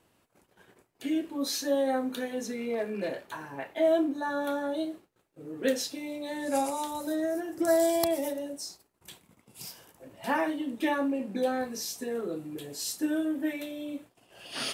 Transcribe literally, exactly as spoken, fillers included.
People say I'm crazy and that I am blind, risking it all in a glance. And how you got me blind is still a mystery.